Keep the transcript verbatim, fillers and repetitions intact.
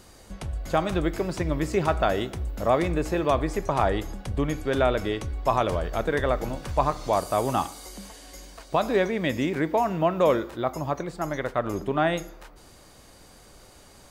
චමින්ද වික්‍රමසිංහ විසිහතයි, රවින්ද සිල්වා විසිපහයි, දුනිත් වෙල්ලාලගේ පහළොවයි. අතිරේක ලකුණු පහක් වාර්තා වුණා. පන්දු යැවීමේදී රිපෝන් මොන්ඩෝල් ලකුණු හතළිස් නවයකට කඩලු තුනයි,